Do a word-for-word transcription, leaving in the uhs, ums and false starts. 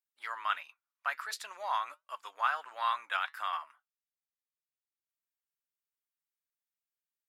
Your Money by Kristen Wong of the wild wong dot com.